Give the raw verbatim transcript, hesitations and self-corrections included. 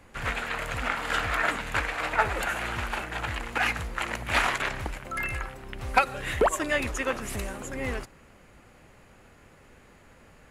승혁이 찍어주세요. 승혁이가